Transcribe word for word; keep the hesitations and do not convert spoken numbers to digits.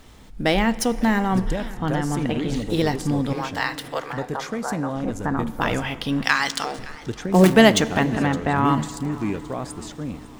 bejátszott nálam, hanem az egész életmódomat átformáltam ebben a biohacking által. Ahogy belecsöppentem ebbe a